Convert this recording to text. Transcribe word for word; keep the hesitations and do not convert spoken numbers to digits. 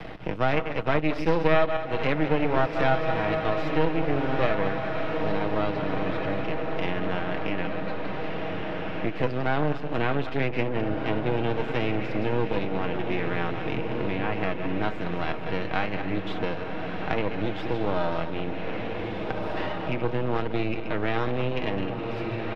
If I if I do so bad that everybody walks out tonight, I'll still be doing better than I was when I was drinking. And uh, you know, because when I was when I was drinking and, and doing other things, nobody wanted to be around me. I mean, I had nothing left. I had reached the I had reached the wall. I mean, people didn't want to be around me, and